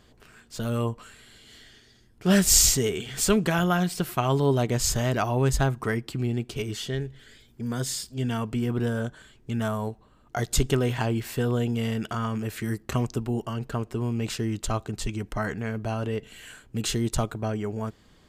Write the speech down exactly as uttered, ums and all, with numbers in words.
So let's see. Some guidelines to follow. Like I said, always have great communication. You must, you know, be able to, you know, articulate how you're feeling, and um, if you're comfortable, uncomfortable, make sure you're talking to your partner about it. Make sure you talk about your want.